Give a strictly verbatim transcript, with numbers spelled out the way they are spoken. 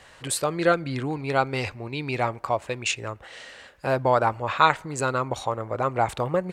دوستان میرم بیرون، میرم مهمونی، میرم کافه، میشینم با آدم ها حرف میزنم، با خانوادم رفت آمد